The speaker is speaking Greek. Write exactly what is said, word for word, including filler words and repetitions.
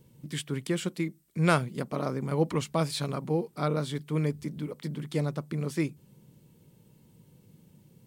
τις Τουρκίες ότι να, για παράδειγμα, εγώ προσπάθησα να μπω, αλλά ζητούν την, από την Τουρκία να ταπεινωθεί.